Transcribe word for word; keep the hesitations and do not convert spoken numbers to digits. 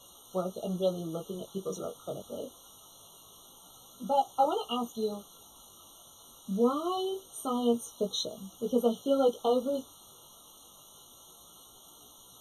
work and really looking at people's work critically. But I want to ask you, why science fiction? Because I feel like every